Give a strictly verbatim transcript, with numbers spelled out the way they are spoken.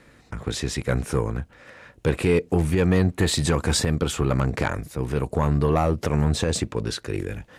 a qualsiasi canzone, perché ovviamente si gioca sempre sulla mancanza, ovvero quando l'altro non c'è si può descrivere.